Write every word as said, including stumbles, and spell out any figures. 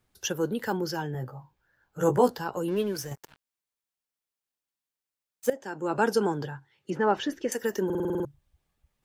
przewodnika muzealnego, robota o imieniu Zeta. Zeta była bardzo mądra i znała wszystkie sekrety muzeum.